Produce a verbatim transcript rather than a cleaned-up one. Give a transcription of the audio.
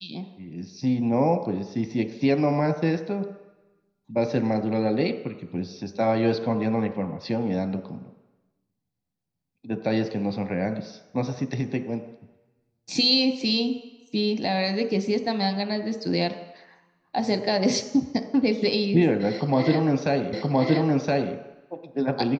Y si no, pues sí, si extiendo más esto, va a ser más dura la ley, porque pues estaba yo escondiendo la información y dando como detalles que no son reales. No sé si te diste cuenta. Sí, sí, sí, la verdad es de que sí, hasta me dan ganas de estudiar acerca de eso, de Sí, leyes. ¿verdad? Como hacer un ensayo, como hacer un ensayo de la película.